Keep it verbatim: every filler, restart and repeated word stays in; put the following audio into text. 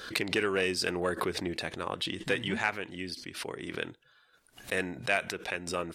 You can get a raise and work with new technology that you haven't used before even. And that depends on